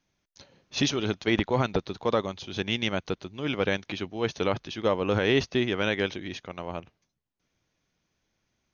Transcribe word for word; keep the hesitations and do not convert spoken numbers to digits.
Sisuliselt veidi kohendatud kodakondsuse niinimetatud nullvariant kisub uuesti lahti sügava lõhe eesti ja venekeelse ühiskonna vahel.